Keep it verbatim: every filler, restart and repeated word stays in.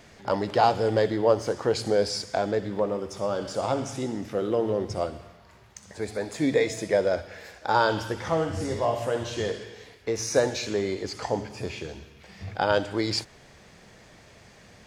And we gather maybe once at Christmas, and maybe one other time. So I haven't seen them for a long, long time. So we spend two days together. And the currency of our friendship essentially is competition. And we